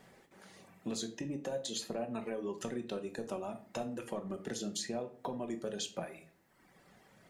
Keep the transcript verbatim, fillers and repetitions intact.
Les activitats es faran arreu del territori català tant de forma presencial com a l'hiperespai.